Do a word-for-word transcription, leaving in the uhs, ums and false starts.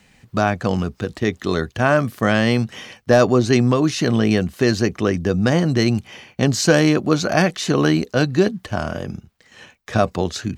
back on a particular time frame that was emotionally and physically demanding and say it was actually a good time. Couples who